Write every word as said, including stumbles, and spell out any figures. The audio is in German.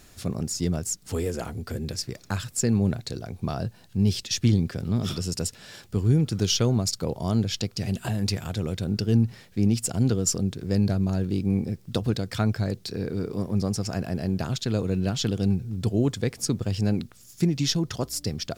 von uns jemals vorhersagen können, dass wir achtzehn Monate lang mal nicht spielen können. Also das ist das berühmte The Show Must Go On. Das steckt ja in allen Theaterleuten drin wie nichts anderes. Und wenn da mal wegen doppelter Krankheit äh, und sonst was ein, ein, ein Darsteller oder eine Darstellerin droht wegzubrechen, dann findet die Show trotzdem statt.